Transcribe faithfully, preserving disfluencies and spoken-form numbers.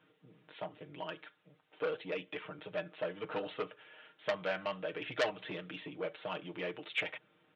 something like thirty-eight different events over the course of Sunday and Monday. But if you go on the T M B C website, you'll be able to check